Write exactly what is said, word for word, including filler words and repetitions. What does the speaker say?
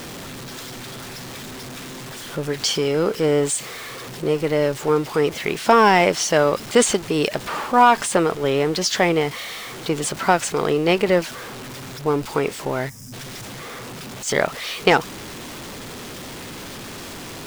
over two is negative one point three five, so this would be approximately, I'm just trying to do this approximately, negative one point four zero. Now,